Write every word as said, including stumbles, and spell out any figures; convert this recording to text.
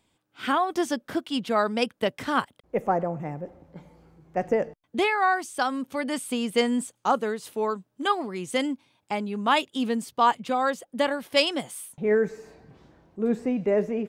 How does a cookie jar make the cut? If I don't have it, that's it. There are some for the seasons, others for no reason, and you might even spot jars that are famous. Here's Lucy, Desi,